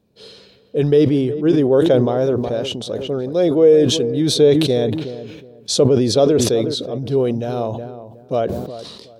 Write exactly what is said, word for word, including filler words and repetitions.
and maybe really work on my other passions like learning language and music and some of these other things I'm doing now. But